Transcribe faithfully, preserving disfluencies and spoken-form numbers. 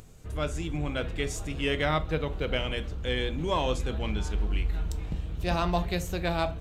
Etwa siebenhundert Gäste hier gehabt, Herr Doktor Bernet, äh, nur aus der Bundesrepublik. Wir haben auch Gäste gehabt